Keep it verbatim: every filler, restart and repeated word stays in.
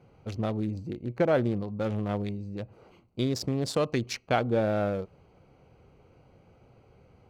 даже на выезде, и Каролину даже на выезде. И с Миннесотой, Чикаго